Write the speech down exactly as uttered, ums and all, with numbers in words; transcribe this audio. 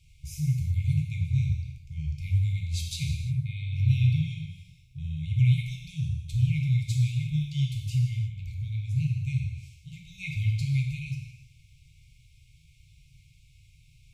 스스로 경험하기 때문에 그 다루기가 쉽지 않고 아마도 어, 이번에 일본도 저번에도 그렇지만 일본이 두 팀을 바꿔가면서 하는데 일본의 결정에 따라서